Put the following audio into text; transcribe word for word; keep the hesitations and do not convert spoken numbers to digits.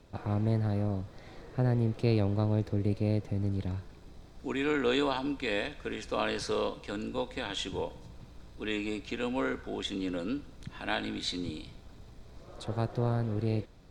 아멘하여 하나님께 영광을 돌리게 되느니라. 우리를 너희와 함께 그리스도 안에서 견고케 하시고 우리에게 기름을 부으신 이는 하나님이시니 저가 또한 우리의